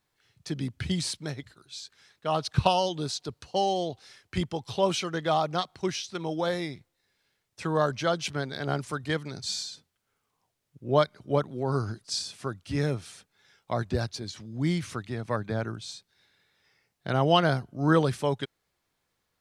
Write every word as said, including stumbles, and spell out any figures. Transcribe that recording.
to be peacemakers. God's called us to pull people closer to God, not push them away through our judgment and unforgiveness. What, what words? Forgive our debts as we forgive our debtors. And I want to really focus